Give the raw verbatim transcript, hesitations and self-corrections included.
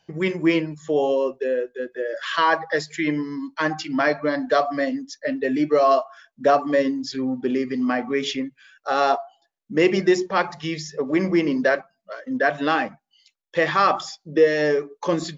win-win for the, the, the hard, extreme anti-migrant government and the liberal governments who believe in migration. Uh, maybe this pact gives a win-win in that, uh, in that line. Perhaps the constitution